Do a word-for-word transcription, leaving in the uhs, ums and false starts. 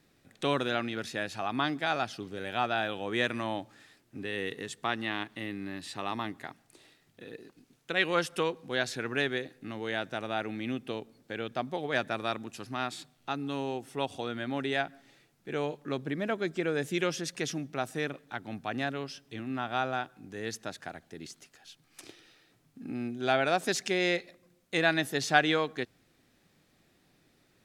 rector de la Universidad de Salamanca, la subdelegada del Gobierno de España en Salamanca. Eh, traigo esto, voy a ser breve, no voy a tardar un minuto, pero tampoco voy a tardar muchos más. Ando flojo de memoria, pero lo primero que quiero deciros es que es un placer acompañaros en una gala de estas características. La verdad es que era necesario que